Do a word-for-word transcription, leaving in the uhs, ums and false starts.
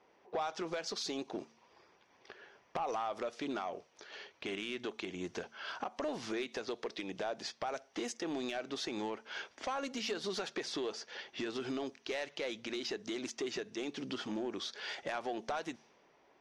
quatro, verso cinco. Palavra final. Querido ou querida, aproveite as oportunidades para testemunhar do Senhor. Fale de Jesus às pessoas. Jesus não quer que a igreja dele esteja dentro dos muros. É a vontade